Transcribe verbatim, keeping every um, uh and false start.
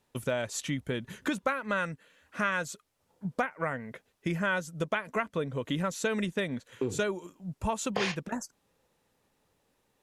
of their stupid... Because Batman has Batarang. He has the Bat grappling hook. He has so many things. Ooh. So possibly the best...